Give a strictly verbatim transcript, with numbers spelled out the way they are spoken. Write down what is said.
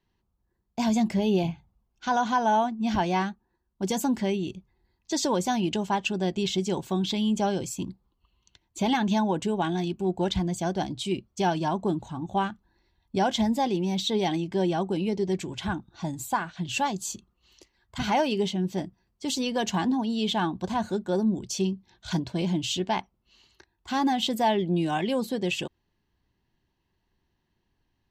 哎，好像可以耶。Hello Hello， 你好呀，我叫宋可以，这是我向宇宙发出的第十九封声音交友信。前两天我追完了一部国产的小短剧，叫《摇滚狂花》，姚晨在里面饰演了一个摇滚乐队的主唱，很飒很帅气。他还有一个身份，就是一个传统意义上不太合格的母亲，很颓很失败。他呢是在女儿六岁的时候